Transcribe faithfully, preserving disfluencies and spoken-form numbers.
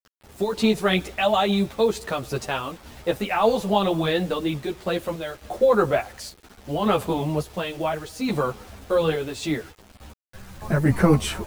fourteenth ranked L I U Post comes to town. If the Owls want to win, they'll need good play from their quarterbacks, one of whom was playing wide receiver earlier this year. Every coach